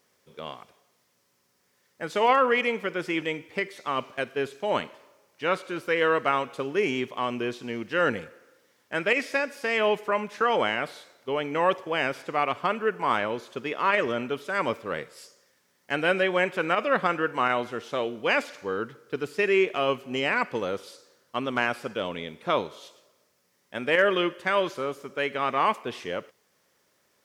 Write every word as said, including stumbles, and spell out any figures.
God. And so our reading for this evening picks up at this point, just as they are about to leave on this new journey. And they set sail from Troas, going northwest about a hundred miles to the island of Samothrace. And then they went another hundred miles or so westward to the city of Neapolis on the Macedonian coast. And there Luke tells us that they got off the ship